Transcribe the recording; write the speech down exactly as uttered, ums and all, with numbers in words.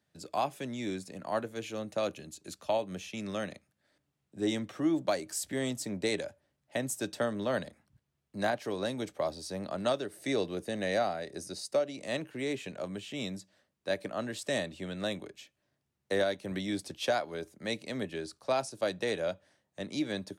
is often used in artificial intelligence is called machine learning. They improve by experiencing data, hence the term learning. Natural language processing, another field within A I, is the study and creation of machines that can understand human language. A I can be used to chat with, make images, classify data, and even to